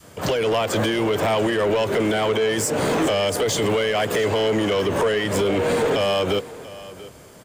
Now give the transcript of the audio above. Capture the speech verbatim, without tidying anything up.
Played a lot to do with how we are welcomed nowadays, uh, especially the way I came home, you know, the parades and uh, the